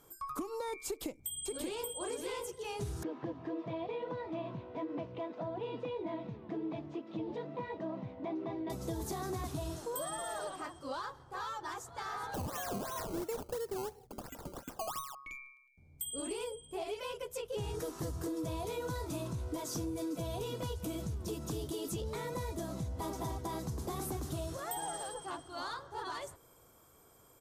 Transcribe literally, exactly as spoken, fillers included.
굽네 치킨 치킨 우린 오리지널 치킨 굽굽 굽네를 원해 담백한 오리지널 굽네 치킨 좋다고 난 난 나 또 전화해 우 갖고 와 더 맛있다 우린 데리베이크 치킨 굽굽 굽네를 원해 맛있는 데리베이크 뒤튀기지 않아도 빠바바 바삭해 갖고 와 더 맛있다